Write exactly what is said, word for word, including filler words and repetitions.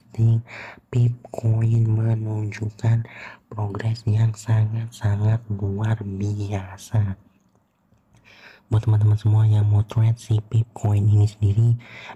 Bitcoin menunjukkan progres yang sangat-sangat luar biasa. Buat teman-teman semua yang mau trade si Bitcoin ini sendiri,